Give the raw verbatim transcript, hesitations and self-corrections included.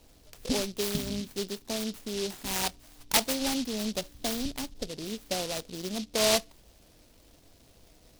or games. We're just going to have everyone doing the same activity, so like reading a book,